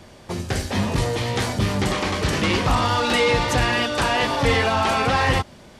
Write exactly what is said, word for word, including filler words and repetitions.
The only time I feel alright